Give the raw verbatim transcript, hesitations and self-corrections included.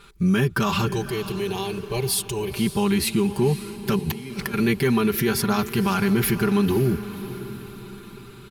میں گاہکوں کے اطمینان پر اسٹور کی پالیسیوں کو تبدیل کرنے کے منفی اثرات کے بارے میں فکر مند ہوں۔